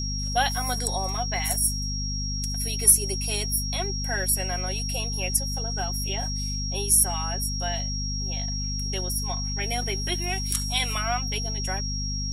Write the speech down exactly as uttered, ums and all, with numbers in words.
but I'm gonna do all my best for you can see the kids in person. I know you came here to Philadelphia and you saw us, but yeah, they were small. Right now they're bigger, and Mom, they're gonna drive